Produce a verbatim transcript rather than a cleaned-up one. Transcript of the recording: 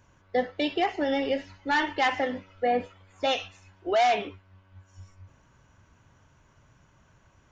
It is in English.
The biggest winner is Mount Gazon with six wins.